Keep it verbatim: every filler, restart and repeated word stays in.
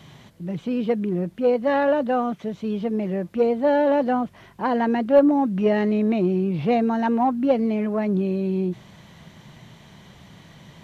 Ben, si j'ai mis le pied à la danse, si je mets le pied à la danse, à la main de mon bien-aimé, j'ai mon amant bien éloigné.